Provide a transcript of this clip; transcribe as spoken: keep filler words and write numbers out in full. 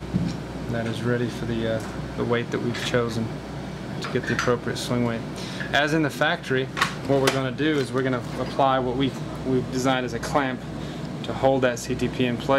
that is ready for the, uh, the weight that we've chosen to get the appropriate swing weight. As in the factory, what we're going to do is we're going to apply what we, we've designed as a clamp to hold that C T P in place.